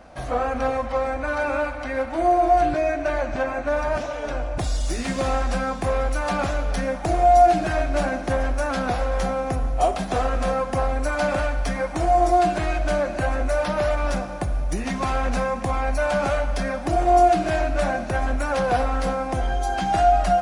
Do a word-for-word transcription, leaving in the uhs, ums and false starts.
फसाना बना के बोल न जाना, दीवाना बना के बोल न जाना, अफसाना बना के बोल न जाना, दीवाना बना के बोल न जाना।